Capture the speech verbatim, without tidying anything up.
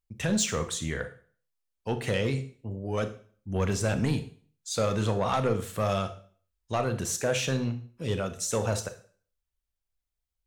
ten strokes a year. Okay, what what does that mean? So there's a lot of uh, a lot of discussion. You know, that still has to